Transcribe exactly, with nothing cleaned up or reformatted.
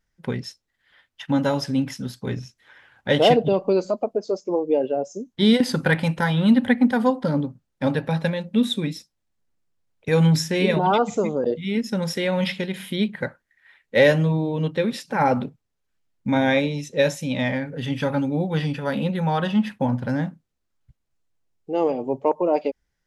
Depois. Te mandar os links das coisas. Aí Sério, tem tinha uma coisa só para pessoas que vão viajar assim? isso para quem tá indo e para quem tá voltando. É um departamento do SUS. Eu não Que sei aonde que massa, fica velho. isso, eu não sei aonde que ele fica. É no, no teu estado. Mas é assim, é, a gente joga no Google, a gente vai indo e uma hora a gente encontra, né? Não, é, eu vou procurar aqui.